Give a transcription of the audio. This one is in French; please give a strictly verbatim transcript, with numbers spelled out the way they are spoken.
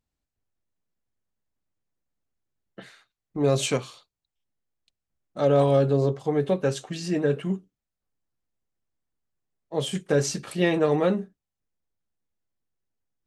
Bien sûr. Alors, euh, dans un premier temps, tu as Squeezie et Natou. Ensuite, tu as Cyprien et Norman.